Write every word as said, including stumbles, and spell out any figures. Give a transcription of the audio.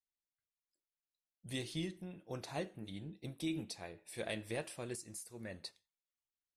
Wir hielten und halten ihn, im Gegenteil, für ein wertvolles Instrument.